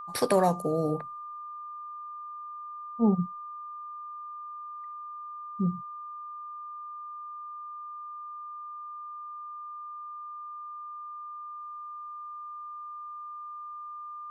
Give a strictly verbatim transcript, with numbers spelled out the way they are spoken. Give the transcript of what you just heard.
아프더라고. 어, 응.